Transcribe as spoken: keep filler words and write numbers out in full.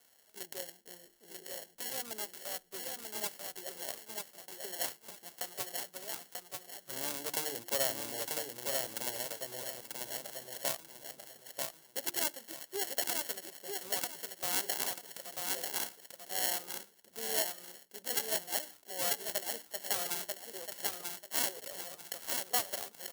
i det men också att börja men också att det var måste man fira fem gånger i början fem gånger i början. Mm, då kommer vi in på det här med mål in på det här med mål jag tycker att det viktigaste absolut viktigaste målet för förvarande är det det det gäller och det är väldigt samma väldigt samma är det och alla pratar om